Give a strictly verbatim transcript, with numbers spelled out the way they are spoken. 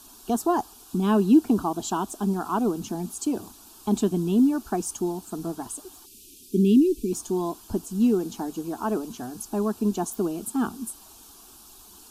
Guess what? Now you can call the shots on your auto insurance too. Enter the Name Your Price tool from Progressive. The Name Your Price tool puts you in charge of your auto insurance by working just the way it sounds.